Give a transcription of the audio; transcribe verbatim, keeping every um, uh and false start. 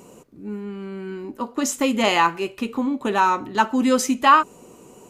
mh, ho questa idea che, che comunque la, la curiosità